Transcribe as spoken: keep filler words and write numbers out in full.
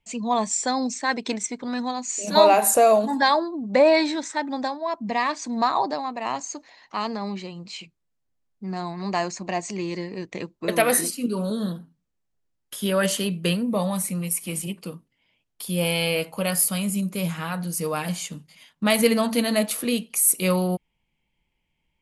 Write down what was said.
essa enrolação, sabe? Que eles ficam numa enrolação. Não Enrolação. dá um beijo, sabe? Não dá um abraço, mal dá um abraço. Ah, não, gente. Não, não dá. Eu sou brasileira. Eu, te- eu, Eu tava eu- eu- assistindo um que eu achei bem bom, assim, nesse quesito, que é Corações Enterrados, eu acho. Mas ele não tem na Netflix. Eu